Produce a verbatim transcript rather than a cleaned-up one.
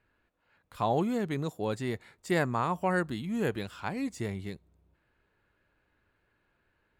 烤月饼的伙计见麻花比月饼还坚硬，